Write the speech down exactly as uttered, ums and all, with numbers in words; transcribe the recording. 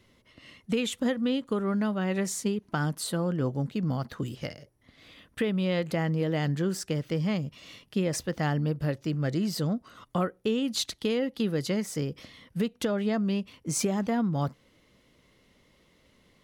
देश भर में कोरोना वायरस से पाँच सौ लोगों की मौत हुई है। प्रीमियर डैनियल एंड्रूज कहते हैं कि अस्पताल में भर्ती मरीजों और एज्ड केयर की वजह से विक्टोरिया में ज़्यादा मौत